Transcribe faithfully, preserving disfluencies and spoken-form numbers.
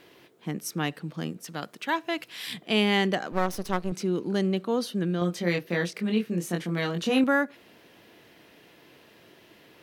hence my complaints about the traffic. And we're also talking to Lynn Nichols from the Military Affairs Committee from the Central Maryland Chamber.